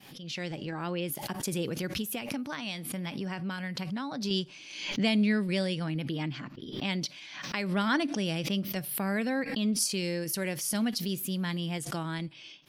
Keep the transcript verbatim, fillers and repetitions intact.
making sure that you're always up to date with your P C I compliance and that you have modern technology, then you're really going to be unhappy. And ironically, I think the farther into sort of so much V C money has gone